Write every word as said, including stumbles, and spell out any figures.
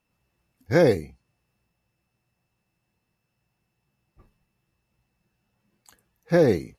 Hey, hey,